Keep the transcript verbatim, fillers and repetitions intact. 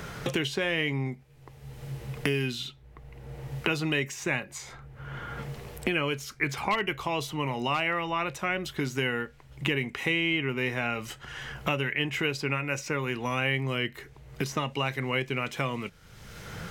What they're saying is doesn't make sense. You know, it's it's hard to call someone a liar a lot of times because they're getting paid or they have other interests. They're not necessarily lying, like it's not black and white. They're not telling the